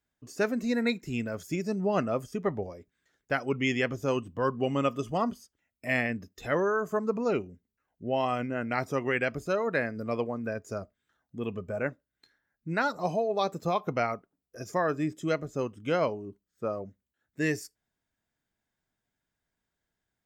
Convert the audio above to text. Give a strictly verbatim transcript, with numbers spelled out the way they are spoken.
seventeen and eighteen of Season one of Superboy. That would be the episodes Bird Woman of the Swamps and Terror from the Blue. One not-so-great episode and another one that's a little bit better. Not a whole lot to talk about as far as these two episodes go, so this